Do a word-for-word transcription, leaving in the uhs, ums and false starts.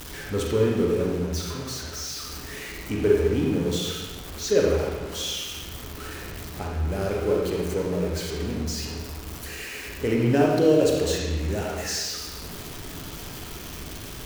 nos pueden doler algunas cosas y preferimos cerrarnos, anular cualquier forma de experiencia, eliminar todas las posibilidades.